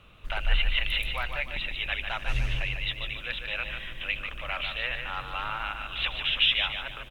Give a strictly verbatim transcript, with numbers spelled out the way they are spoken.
setanta-set cent cinquanta, que seria inevitable que estarien disponibles per reincorporar-se al seu ús social.